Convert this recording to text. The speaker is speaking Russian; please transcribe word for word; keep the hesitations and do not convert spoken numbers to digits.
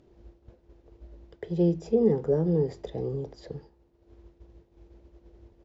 перейти на главную страницу